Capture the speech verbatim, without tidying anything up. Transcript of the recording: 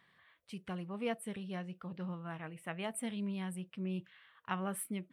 čítali vo viacerých jazykoch, dohovárali sa viacerými jazykmi a vlastne